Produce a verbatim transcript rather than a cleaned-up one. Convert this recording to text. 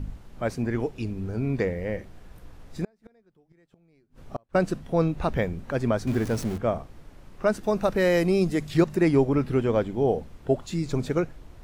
말씀드리고 있는데, 지난 시간에 그 독일의 총리 어, 프란츠 폰 파펜까지 말씀드렸지 않습니까? 프란츠 폰 파펜이 이제 기업들의 요구를 들어줘 가지고 복지 정책을